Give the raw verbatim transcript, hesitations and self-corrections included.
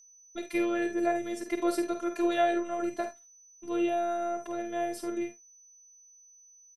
Me quedo desde el anime ese que por cierto creo que voy a ver una ahorita. Voy a ponerme a eso.